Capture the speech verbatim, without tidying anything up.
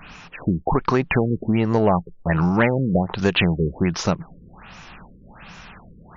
He quickly turned the key in the lock and ran back to the chamber he had slept.